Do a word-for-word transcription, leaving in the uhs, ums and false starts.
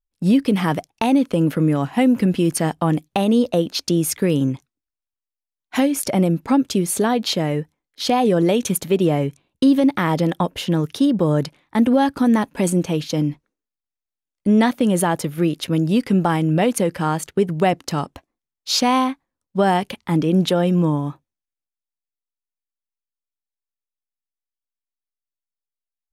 You can have anything from your home computer on any H D screen. Host an impromptu slideshow, share your latest video, even add an optional keyboard and work on that presentation. Nothing is out of reach when you combine Motocast with WebTop. Share, work and enjoy more.